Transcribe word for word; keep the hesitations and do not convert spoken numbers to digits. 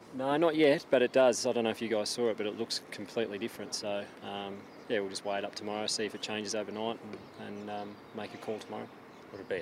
No, not yet, but it does. I don't know if you guys saw it, but it looks completely different. So, um, yeah, we'll just wait up tomorrow, see if it changes overnight and, and um, make a call tomorrow. Would it be